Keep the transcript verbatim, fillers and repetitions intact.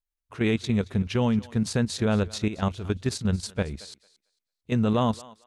creating a conjoined consensuality out of a dissonant space. In the last